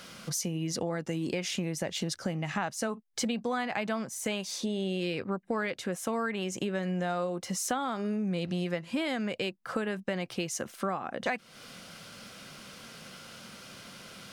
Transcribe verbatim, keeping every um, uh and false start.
or the issues that she was claimed to have. So to be blunt, I don't think he reported it to authorities, even though to some, maybe even him, it could have been a case of fraud. I